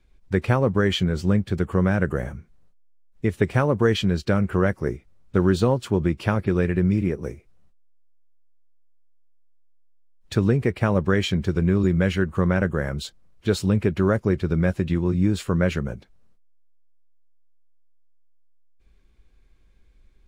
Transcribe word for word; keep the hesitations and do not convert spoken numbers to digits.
The calibration is linked to the chromatogram. If the calibration is done correctly, the results will be calculated immediately. To link a calibration to the newly measured chromatograms, just link it directly to the method you will use for measurement.